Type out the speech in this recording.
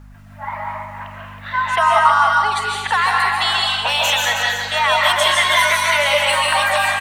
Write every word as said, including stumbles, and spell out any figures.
So please subscribe to me and yeah, links in the description.